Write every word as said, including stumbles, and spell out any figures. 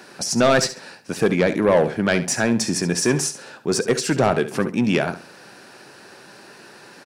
Last night, the thirty-eight-year-old who maintained his innocence was extradited from India